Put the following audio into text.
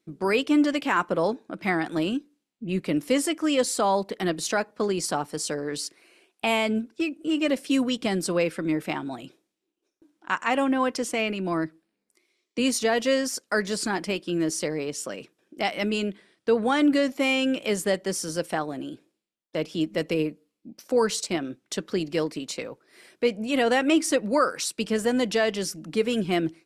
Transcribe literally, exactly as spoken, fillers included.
break into the Capitol, apparently. You can physically assault and obstruct police officers, and you, you get a few weekends away from your family. I, I don't know what to say anymore. These judges are just not taking this seriously. I mean, the one good thing is that this is a felony that he that they forced him to plead guilty to. But, you know, that makes it worse because then the judge is giving him